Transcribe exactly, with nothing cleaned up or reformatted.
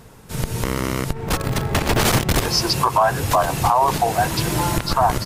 This is provided by a powerful engine, tracks